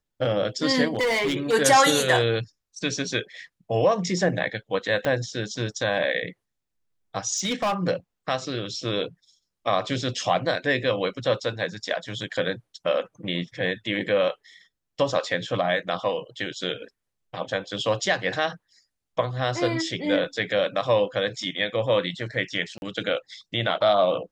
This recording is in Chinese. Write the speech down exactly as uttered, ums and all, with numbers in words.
呃，之前嗯，我对，有听的交易的。是是是是，我忘记在哪个国家，但是是在啊西方的，它是是啊就是传的这个我也不知道真还是假，就是可能呃你可能丢一个多少钱出来，然后就是好像就是说嫁给他，帮他申请的嗯嗯。这个，然后可能几年过后你就可以解除这个，你拿到